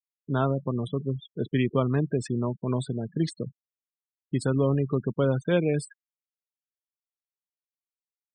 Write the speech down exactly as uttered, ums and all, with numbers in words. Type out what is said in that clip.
nada por nosotros espiritualmente si no conocen a Cristo. Quizás lo único que puede hacer es